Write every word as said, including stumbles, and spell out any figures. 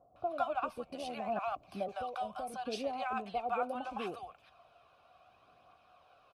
قول عفو التشريع العام، نلقاو أنصار الشريعة اللي بعض ولا محظور.